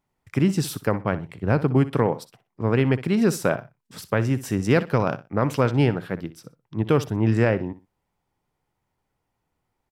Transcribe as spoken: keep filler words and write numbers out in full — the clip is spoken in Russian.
Кризис у компании когда-то будет рост. Во время кризиса с позиции зеркала нам сложнее находиться. Не то, что нельзя